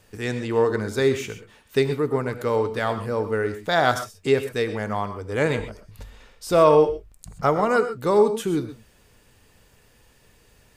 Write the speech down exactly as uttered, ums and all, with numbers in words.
within the organization. Things were going to go downhill very fast if they went on with it anyway. So I want to go to